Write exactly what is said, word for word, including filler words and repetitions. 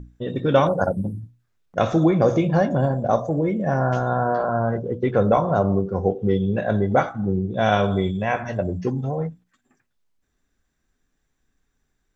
Vậy tôi cứ đoán là đạo Phú Quý nổi tiếng thế mà đạo Phú Quý à, chỉ cần đoán là người thuộc miền à, miền Bắc miền à, miền Nam hay là miền Trung thôi.